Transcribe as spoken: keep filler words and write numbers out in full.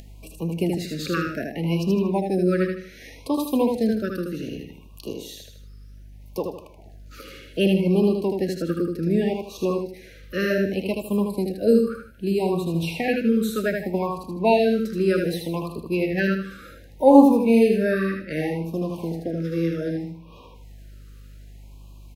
Want een kind is gaan slapen en hij is niet meer wakker geworden tot vanochtend kwart over zeven. Dus, top. Enige minder top is dat ik ook de muur heb gesloopt. Um, ik heb vanochtend ook Liam zijn scheidmonster weggebracht, want Liam is vannacht ook weer gaan overgeven. En vanochtend kwam er weer een